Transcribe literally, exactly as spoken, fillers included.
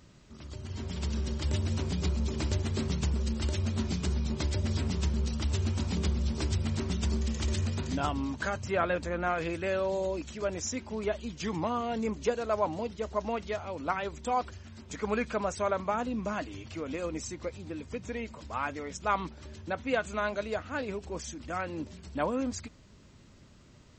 Na kati ya leo tunayo hii leo, ikiwa ni siku ya Ijumaa, ni mjadala wa moja kwa moja au live talk, tukimulika masuala mbalimbali, ikiwa leo ni siku ya Eid al-Fitr kwa baadhi ya Waislamu, na pia tunaangalia hali huko Sudan. Na wewe msiki